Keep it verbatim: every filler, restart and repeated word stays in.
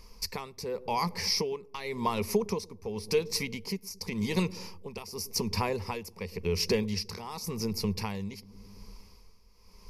Kannte Org schon einmal Fotos gepostet, wie die Kids trainieren, und das ist zum Teil halsbrecherisch, denn die Straßen sind zum Teil nicht